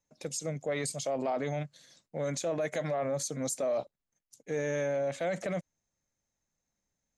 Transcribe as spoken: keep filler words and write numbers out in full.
تمثيلهم كويس ما شاء الله عليهم، وان شاء الله يكملوا على نفس المستوى. آه، خلينا نتكلم